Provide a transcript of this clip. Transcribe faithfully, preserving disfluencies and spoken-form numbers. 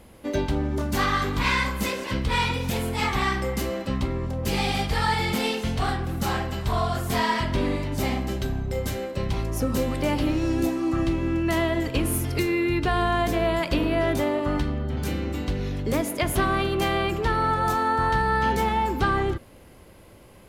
So hoch der Himmel ist über der Erde, lässt er seine Gnade walten.